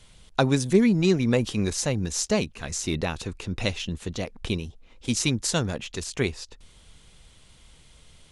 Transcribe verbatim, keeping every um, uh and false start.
I was very nearly making the same mistake, I said out of compassion for Jack Penny. He seemed so much distressed.